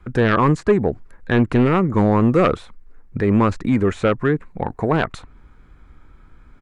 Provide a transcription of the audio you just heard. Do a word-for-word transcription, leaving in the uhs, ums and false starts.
They are unstable and cannot go on thus. They must either separate or collapse.